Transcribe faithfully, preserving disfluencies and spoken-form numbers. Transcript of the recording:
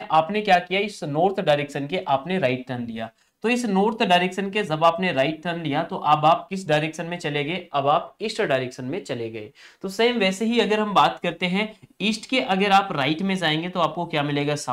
आपने क्या किया, इस नॉर्थ डायरेक्शन के आपने राइट टर्न लिया। तो इस नॉर्थ डायरेक्शन के जब आपने राइट टर्न लिया तो अब आप किस डायरेक्शन में चले गए, अब आप ईस्ट डायरेक्शन में चले गए। तो सेम वैसे ही अगर हम बात करते हैं ईस्ट के, अगर आप राइट में जाएंगे तो आपको क्या मिलेगा,